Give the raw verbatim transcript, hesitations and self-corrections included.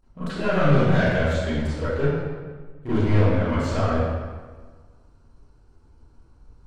What's that on the back? Asked the inspector. He was kneeling at my side.